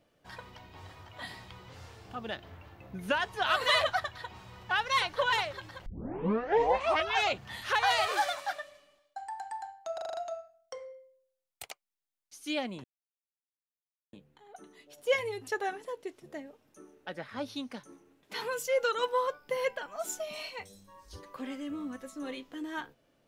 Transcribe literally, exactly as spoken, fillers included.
危ない。雑、危ない危ない怖い早い早い質屋に質屋に売っちゃダメだって言ってたよ。あ、じゃあ廃品か。楽しい泥棒って楽しい。これでもう私も立派な